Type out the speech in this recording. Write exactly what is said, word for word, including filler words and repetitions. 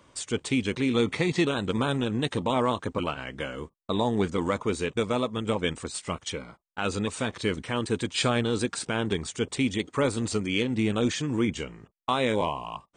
strategically located Andaman and Nicobar archipelago, along with the requisite development of infrastructure, as an effective counter to China's expanding strategic presence in the Indian Ocean region, I O R.